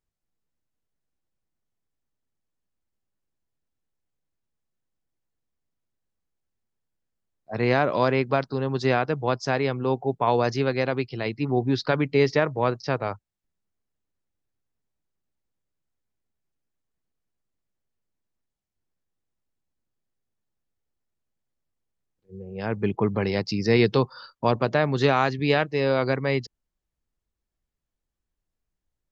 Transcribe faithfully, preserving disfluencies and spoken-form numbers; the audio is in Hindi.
अरे यार, और एक बार तूने, मुझे याद है, बहुत सारी हम लोगों को पाव भाजी वगैरह भी खिलाई थी, वो भी, उसका भी टेस्ट यार बहुत अच्छा था। नहीं यार, बिल्कुल बढ़िया चीज है ये तो। और पता है मुझे आज भी यार, ते- अगर मैं